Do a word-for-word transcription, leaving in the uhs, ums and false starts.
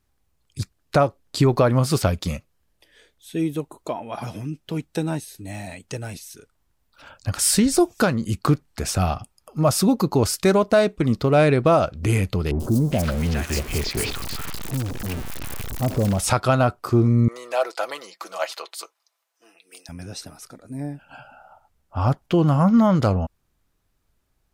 行った記憶あります最近。水族館は本当行ってないっすね。行ってないっす。なんか水族館に行くってさ、まあすごくこうステロタイプに捉えればデートで行くみたいなイメージが一つ。うんうん。あとはまあさかなクンになるために行くのが一つ。うん、みんな目指してますからね。あと何なんだろ